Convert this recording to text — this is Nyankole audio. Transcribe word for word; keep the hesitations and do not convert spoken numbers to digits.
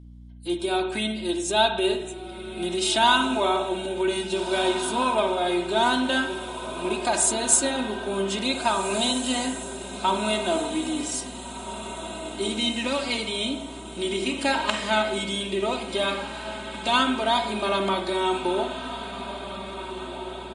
erya Queen Elizabeth nirishangwa omu burenje bwa izooba bwa Uganda muri Kasese, Rukungiri, Kamwenje hamwe na Rubirizi. Irindiro eri nirihika aha irindiro rya Tambura Imaramagambo